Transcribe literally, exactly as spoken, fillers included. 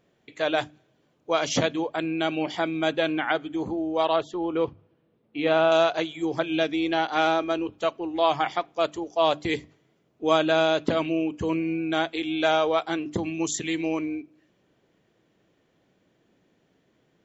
له وأشهد أن محمدًا عبده ورسوله يا أيها الذين آمنوا اتقوا الله حق تقاته ولا تموتن إلا وأنتم مسلمون